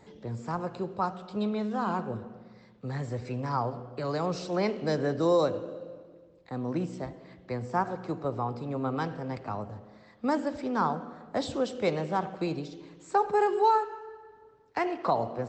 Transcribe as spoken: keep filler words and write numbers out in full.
Pensava que o pato tinha medo da água, mas afinal ele é um excelente nadador. A Melissa pensava que o pavão tinha uma manta na cauda, mas afinal as suas penas arco-íris são para voar. A Nicole